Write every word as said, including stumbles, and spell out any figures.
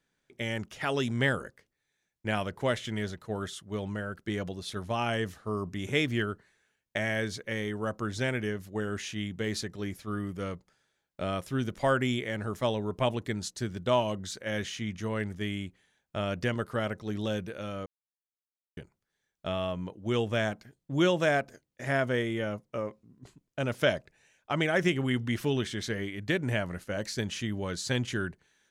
and Kelly Merrick. Now, the question is, of course, will Merrick be able to survive her behavior as a representative where she basically threw the uh, threw the party and her fellow Republicans to the dogs as she joined the uh, democratically led uh, um, will that will that have a, uh, a an effect? I mean, I think it would be foolish to say it didn't have an effect since she was censured